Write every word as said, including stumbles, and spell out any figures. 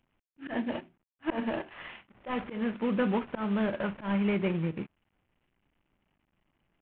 İsterseniz burada bostanlı sahile de ineriz.